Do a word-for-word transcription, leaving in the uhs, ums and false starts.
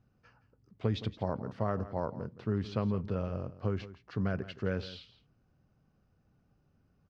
police department, fire department, through some of the post-traumatic stress